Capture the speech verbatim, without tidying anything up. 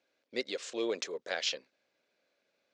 Mitya flew into a passion.